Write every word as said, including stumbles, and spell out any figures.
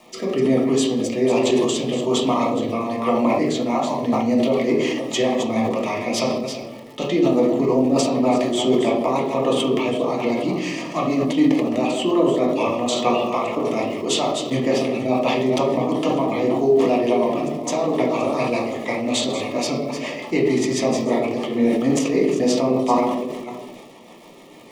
Premier cruise मिनिट्सले राज्यको central कोस्टमा आयोजना गर्ने क्रममा एकजना अग्नि नियन्त्रकले ज्यान गुमाएको बताएका छन्। तटीय नगर कुलोममा शनिबार दिउँसो एउटा पार्कबाट सुरु भएको आगलागी अनियन्त्रित भन्दा सोह्रवटा घर नष्ट पारेको बताइएको छ। न्युक्यासलका बाहिरी तटमा उत्तरमा भएको फुलाडेरामा पनि चारवटा घर आगलागीका कारण नष्ट भएका छन्। एपिसी संस्थाले प्रिमियर मिनिट्सले नेसनल पार्क